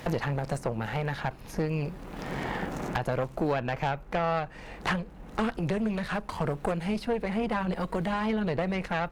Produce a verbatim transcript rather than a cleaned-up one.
เดี๋ยวทางเราจะส่งมาให้นะครับซึ่งอาจจะรบกวนนะครับก็ทางอ๋ออีกเรื่องหนึ่งนะครับขอรบกวนให้ช่วยไปให้ดาวใน Agoda ให้เราหน่อยได้ไหมครับ